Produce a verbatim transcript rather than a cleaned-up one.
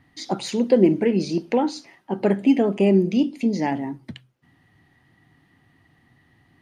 absolutament previsibles a partir del que hem dit fins ara.